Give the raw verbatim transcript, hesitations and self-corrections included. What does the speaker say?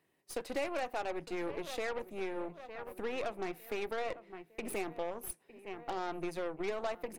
So today what I thought I would do is share with you three of my favorite examples. Um, these are real life examples.